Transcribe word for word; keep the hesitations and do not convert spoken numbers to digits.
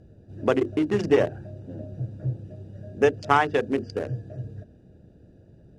but it, it is there. That science admits that.